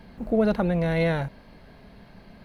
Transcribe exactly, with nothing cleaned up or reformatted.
กูจะทำยังไงอ่ะ